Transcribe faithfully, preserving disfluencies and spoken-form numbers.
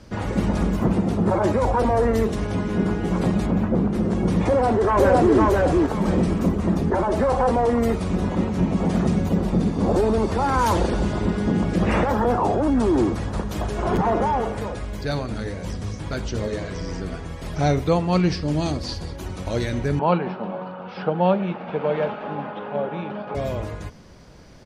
توجه فرمایید. خونشهر شهر خونی آزاد شد. جوانهای عزیز، بچه‌های عزیز من، فردا مال شماست، آینده مال شماست. شمایید که باید این تاریخ را